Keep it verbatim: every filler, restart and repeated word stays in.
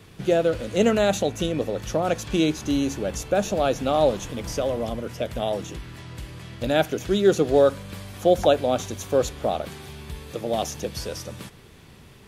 together an international team of electronics P H Ds who had specialized knowledge in accelerometer technology. And after three years of work, Full Flight launched its first product, the Velocitip system.